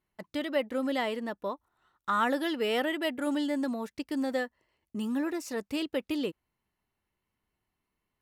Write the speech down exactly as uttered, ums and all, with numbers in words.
മറ്റൊരു ബെഡ്റൂമിലായിരുന്നപ്പോ ആളുകൾ വേറൊരു ബെഡ്റൂമിൽ നിന്ന് മോഷ്ടിക്കുന്നത് നിങ്ങളുടെ ശ്രദ്ധയിൽ പെട്ടില്ലേ?